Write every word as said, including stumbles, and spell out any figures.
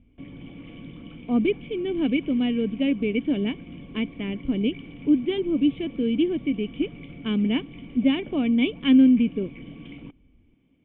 অবিচ্ছিন্নভাবে তোমার রোজগার বেড়ে চলা আর তার ফলে উজ্জ্বল ভবিষ্যৎ তৈরি হতে দেখে আমরা যার পর নাই আনন্দিত।